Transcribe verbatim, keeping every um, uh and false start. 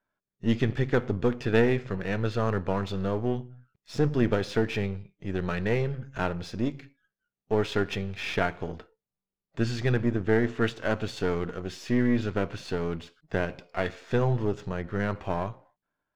You can pick up the book today from Amazon or Barnes and Noble simply by searching either my name, Adam Siddiq, or searching Shackled. This is going to be the very first episode of a series of episodes that I filmed with my grandpa.